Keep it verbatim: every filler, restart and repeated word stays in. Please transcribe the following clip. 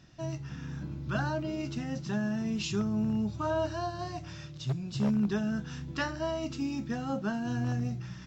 把你贴在胸怀，轻轻地代替表白。